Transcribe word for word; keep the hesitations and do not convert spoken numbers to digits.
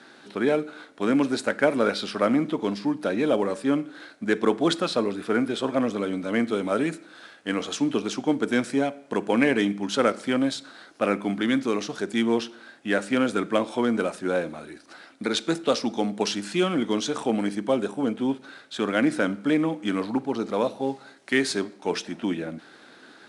Podemos destacar la de asesoramiento, consulta y elaboración de propuestas a los diferentes órganos del Ayuntamiento de Madrid en los asuntos de su competencia, proponer e impulsar acciones para el cumplimiento de los objetivos y acciones del Plan Joven de la Ciudad de Madrid. Respecto a su composición, el Consejo Municipal de Juventud se organiza en pleno y en los grupos de trabajo que se constituyan.